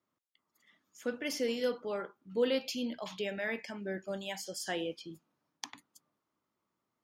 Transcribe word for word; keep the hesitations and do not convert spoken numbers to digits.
Fue precedido por "Bulletin of the American Begonia Society".